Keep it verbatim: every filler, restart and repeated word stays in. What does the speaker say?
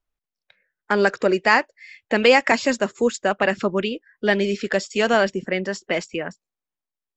En l'actualitat, també hi ha caixes de fusta per afavorir la nidificació de les diferents espècies.